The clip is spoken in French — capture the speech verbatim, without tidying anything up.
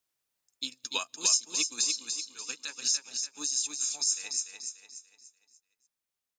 Il doit aussi négocier le rétablissement des positions françaises